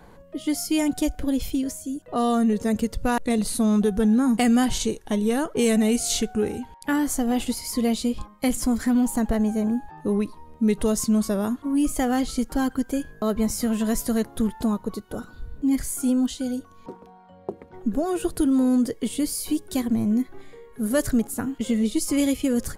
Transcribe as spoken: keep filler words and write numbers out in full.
Je suis inquiète pour les filles aussi. Oh, ne t'inquiète pas, elles sont de bonnes mains. Emma chez Alia et Anaïs chez Chloé. Ah, ça va, je suis soulagée. Elles sont vraiment sympas, mes amies. Oui. Mais toi, sinon ça va? Oui, ça va, chez toi à côté? Oh, bien sûr, je resterai tout le temps à côté de toi. Merci, mon chéri. Bonjour tout le monde, je suis Carmen, votre médecin. Je vais juste vérifier votre